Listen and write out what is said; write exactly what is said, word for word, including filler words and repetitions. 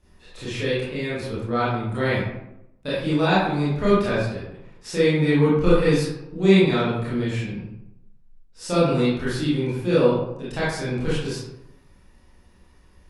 to shake hands with Rodney Grant, that he laughingly protested, saying they would put his wing out of commission. Suddenly, perceiving Phil, the Texan pushed his